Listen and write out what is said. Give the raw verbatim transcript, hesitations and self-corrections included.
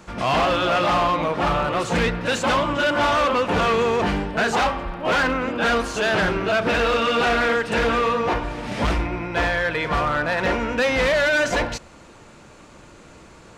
All along O'Connell Street the stones and rubble flew, as up went Nelson and a pillar too. One early morning in the year six